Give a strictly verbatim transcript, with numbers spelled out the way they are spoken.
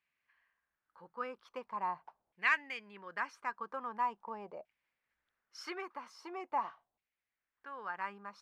ここへ来てから何年にも出したことのない声で、閉めた閉めたと笑いまし